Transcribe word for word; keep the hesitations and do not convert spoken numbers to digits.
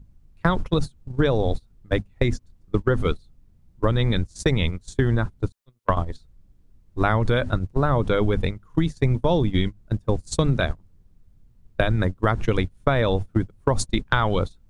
Countless rills make haste to the rivers, running and singing soon after sunrise, louder and louder with increasing volume until sundown. Then they gradually fail through the frosty hours